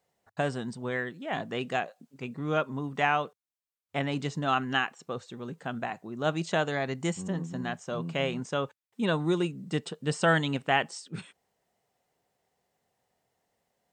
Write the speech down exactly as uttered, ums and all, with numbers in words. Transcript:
cousins where, yeah, they got they grew up, moved out, and they just know I'm not supposed to really come back. We love each other at a distance, mm-hmm. and that's okay. Mm-hmm. And so, you know, really det- discerning if that's